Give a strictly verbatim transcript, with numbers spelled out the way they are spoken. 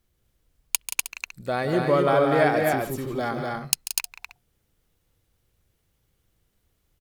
Danyibɔla lia ati ƒuƒlu la.